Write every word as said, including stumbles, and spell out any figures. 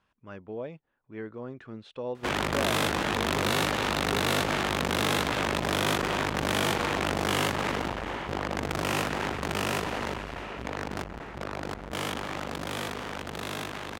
My boy, we are going to install this bed.